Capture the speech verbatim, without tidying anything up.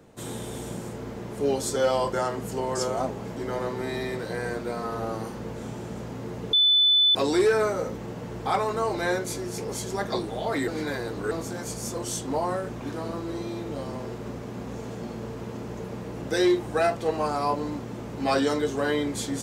Full Sail down in Florida. You know what I mean? And uh, Aaliyah, I don't know, man. She's she's like a lawyer, man. You know what I'm saying? She's so smart. You know what I mean? Um, they rapped on my album. My Youngest Reign, she's